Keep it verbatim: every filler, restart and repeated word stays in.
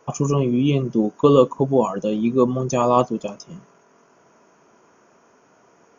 他出生于印度戈勒科布尔的一个孟加拉族家庭。